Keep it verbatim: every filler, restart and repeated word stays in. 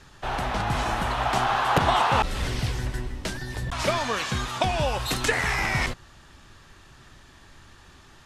Chalmers, oh, damn!